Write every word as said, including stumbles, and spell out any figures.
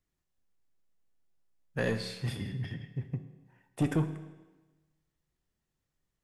ماشي. تيتو.